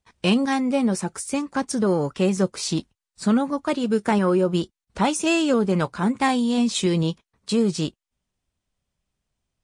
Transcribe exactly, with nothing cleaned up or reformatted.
沿岸での作戦活動を継続し、その後カリブ海及び大西洋での艦隊演習に従事。